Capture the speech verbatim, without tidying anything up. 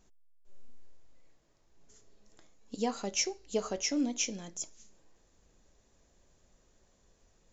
я хочу я хочу начинать